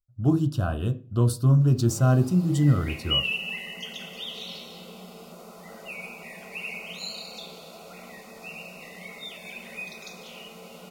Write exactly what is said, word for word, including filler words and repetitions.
Bu hikaye, dostluğun ve cesaretin gücünü öğretiyor.